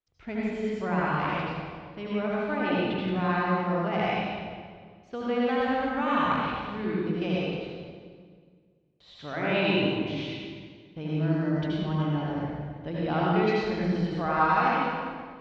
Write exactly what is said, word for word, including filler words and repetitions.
Princess Bride. They were afraid to drive her away, so they let her ride through the gate. Strange, they murmured to one another. The youngest Princess Bride